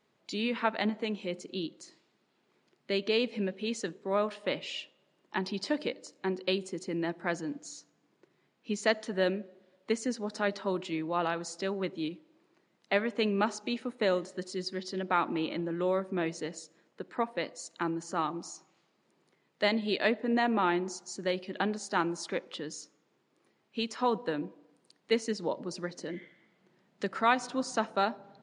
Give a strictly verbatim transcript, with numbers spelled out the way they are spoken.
"Do you have anything here to eat?" They gave him a piece of broiled fish, and he took it and ate it in their presence. He said to them, "This is what I told you while I was still with you. Everything must be fulfilled that is written about me in the law of Moses, the prophets, and the Psalms." Then he opened their minds so they could understand the scriptures. He told them, "This is what was written. The Christ will suffer